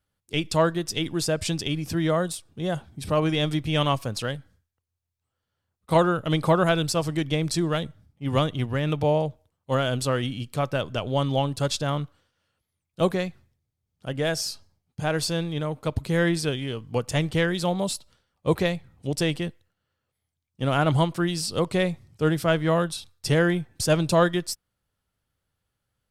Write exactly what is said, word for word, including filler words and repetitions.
Eight targets, eight receptions, eighty-three yards. Yeah, he's probably the M V P on offense, right? Carter, I mean, Carter had himself a good game too, right? He run, he ran the ball, or I'm sorry, he, he caught that, that one long touchdown. Okay, I guess. Patterson, you know, a couple carries, uh, you know, what, ten carries almost? Okay, we'll take it. You know, Adam Humphries, okay, thirty-five yards. Terry, seven targets.